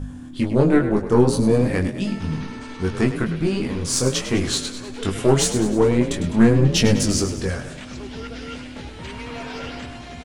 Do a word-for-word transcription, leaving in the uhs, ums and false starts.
He wondered what those men had eaten, that they could be in such haste to force their way to grim chances of death.